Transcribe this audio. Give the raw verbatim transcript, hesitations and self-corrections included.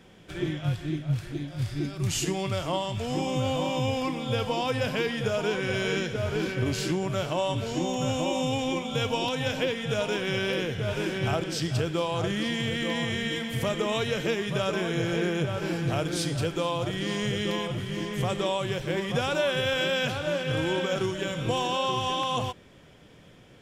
روشون هامون لوای حیدره، روشون هامون لوای حیدره، هرچی که داریم فدای حیدره، هرچی که داریم فدای حیدره. روبروی ما